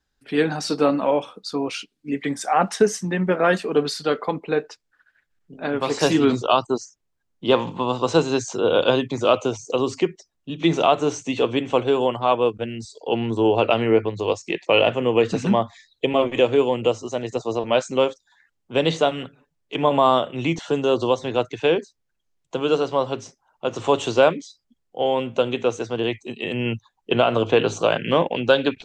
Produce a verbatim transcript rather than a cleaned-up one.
Vielen hast du dann auch so Sch- Lieblingsartists in dem Bereich oder bist du da komplett äh, Was heißt flexibel? Lieblingsartist? Ja, was, was heißt jetzt äh, Lieblingsartist? Also es gibt Lieblingsartists, die ich auf jeden Fall höre und habe, wenn es um so halt Ami-Rap und sowas geht. Weil einfach nur, weil ich das Mhm. immer, immer wieder höre und das ist eigentlich das, was am meisten läuft. Wenn ich dann immer mal ein Lied finde, so was mir gerade gefällt, dann wird das erstmal halt, halt sofort shazamt und dann geht das erstmal direkt in, in, in eine andere Playlist rein. Ne? Und dann gibt